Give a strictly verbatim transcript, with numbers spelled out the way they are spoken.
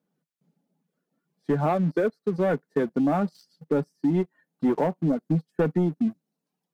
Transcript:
Sie haben selbst gesagt, Herr Dmas, dass Sie die Roggenjagd nicht verbieten.